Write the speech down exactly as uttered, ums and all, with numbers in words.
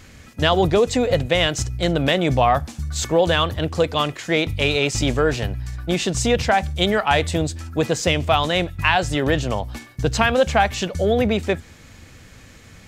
Now we'll go to Advanced in the menu bar, scroll down and click on Create A A C Version. You should see a track in your iTunes with the same file name as the original. The time of the track should only be fifty